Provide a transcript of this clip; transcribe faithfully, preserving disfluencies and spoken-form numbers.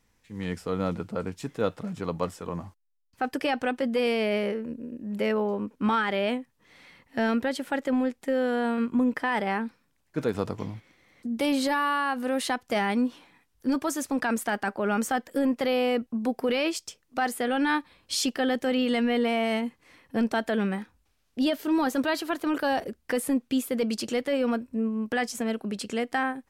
Și mie extraordinar de tare. Ce te atrage la Barcelona? Faptul că e aproape de, de o mare. Îmi place foarte mult mâncarea. Cât ai stat acolo? Deja vreo șapte ani. Nu pot să spun că am stat acolo. Am stat între București, Barcelona și călătoriile mele în toată lumea. E frumos. Îmi place foarte mult că, că sunt piste de bicicletă. Eu mă, îmi place să merg cu bicicleta.